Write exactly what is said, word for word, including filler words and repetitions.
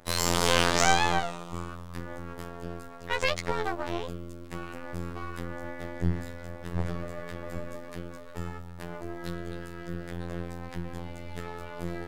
Has it gone away?